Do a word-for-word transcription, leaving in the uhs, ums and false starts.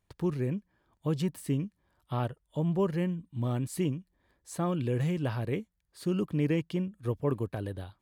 ᱡᱳᱫᱷᱯᱩᱨ ᱨᱮᱱ ᱚᱡᱤᱛ ᱥᱤᱝ ᱟᱨ ᱚᱢᱵᱚᱨ ᱨᱮᱱ ᱢᱟᱱ ᱥᱤᱝ ᱥᱟᱣ ᱞᱟᱹᱲᱦᱟᱹᱭ ᱞᱟᱦᱟᱨᱮ ᱥᱩᱞᱩᱠ ᱱᱤᱨᱟᱹᱭ ᱠᱤᱱ ᱨᱚᱯᱚᱲ ᱜᱚᱴᱟ ᱞᱮᱫᱟ ᱾